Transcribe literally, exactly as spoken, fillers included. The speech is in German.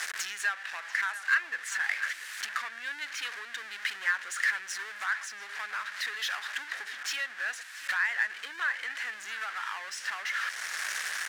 dieser Podcast angezeigt. Die Community rund um die Piñatas kann so wachsen, wovon natürlich auch du profitieren wirst, weil ein immer intensiverer Austausch